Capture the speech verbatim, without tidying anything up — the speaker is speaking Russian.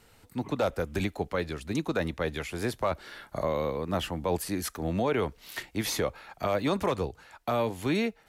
Ну, куда ты далеко пойдешь? Да никуда не пойдешь. Здесь по э, нашему Балтийскому морю, и все. Э, и он продал. А вы